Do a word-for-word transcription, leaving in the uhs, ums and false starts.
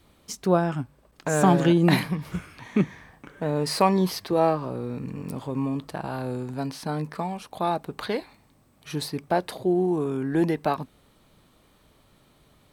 Histoire, euh... Sandrine. euh, son histoire euh, remonte à euh, vingt-cinq ans, je crois, à peu près. Je ne sais pas trop euh, le départ.